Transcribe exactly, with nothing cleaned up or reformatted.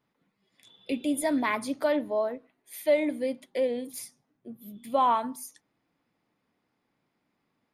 It is a magical world filled with elves, dwarves,